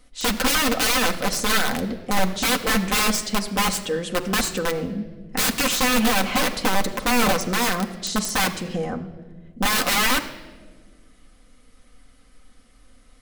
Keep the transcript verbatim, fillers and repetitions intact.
She called Arif aside and gently dressed his blisters with Listerine. After she had helped him to clean his mouth, she said to him, "Now, Arif,